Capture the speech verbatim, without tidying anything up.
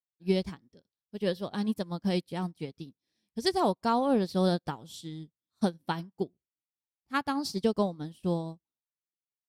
约谈的，会觉得说啊你怎么可以这样决定？可是在我高二的时候的导师很反骨，他当时就跟我们说，